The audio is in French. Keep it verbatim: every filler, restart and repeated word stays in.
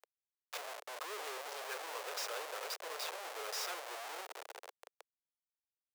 Encore réalise également à Versailles la restauration de la salle de nuit